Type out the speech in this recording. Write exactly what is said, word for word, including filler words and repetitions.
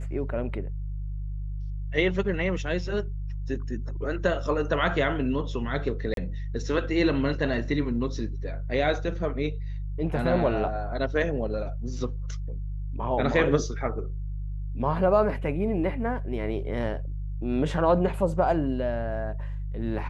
ايه وكلام كده. هي الفكره ان هي مش عايزه ت- ت- تبقى انت خلاص انت معاك يا عم النوتس ومعاك الكلام، استفدت ايه لما انت نقلت لي من النوتس بتاعك؟ هي عايز تفهم ايه؟ انت فاهم ولا لا؟ انا انا فاهم ولا لا بالظبط. ما هو انا ما خايف هو بس الحركه دي. ما احنا بقى محتاجين ان احنا يعني آه، مش هنقعد نحفظ بقى ال-